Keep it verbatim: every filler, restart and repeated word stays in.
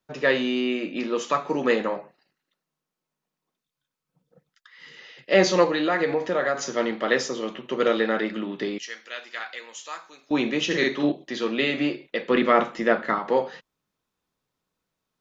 pratica i- i- lo stacco rumeno. E sono quelli là che molte ragazze fanno in palestra soprattutto per allenare i glutei, cioè in pratica è uno stacco in cui invece che tu ti sollevi e poi riparti da capo,